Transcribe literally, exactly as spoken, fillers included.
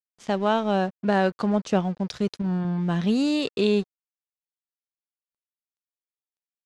savoir, heu, bah, comment tu as rencontré ton mari et